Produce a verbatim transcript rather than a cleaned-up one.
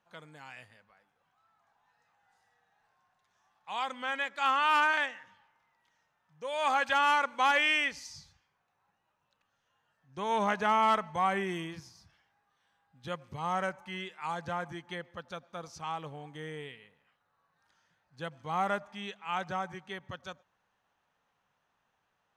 करने आए हैं भाइयों। और मैंने कहा है दो हज़ार बाईस दो हज़ार बाईस जब भारत की आजादी के पचहत्तर साल होंगे, जब भारत की आजादी के पचहत्तर